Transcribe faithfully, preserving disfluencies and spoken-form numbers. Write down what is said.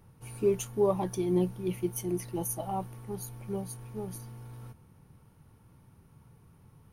Wie viel Truhe hat die Energieeffizienzklasse A plus plus plus?